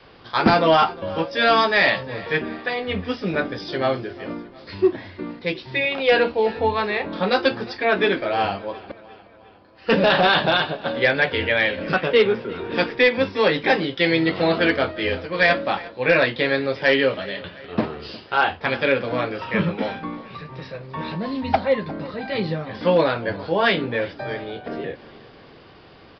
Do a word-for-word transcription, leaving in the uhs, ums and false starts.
花ドア。こちらはね、絶対にブスになってしまうんですよ。適正にやる方法がね、鼻と口から出るから、もうやんなきゃいけないの。確定ブス確定ブスをいかにイケメンにこなせるかっていう、そこがやっぱ、俺らイケメンの裁量がね、はい、試されるところなんですけれども。だってさ、鼻に水入るとバカ痛いじゃん。そうなんだよ、怖いんだよ、普通に。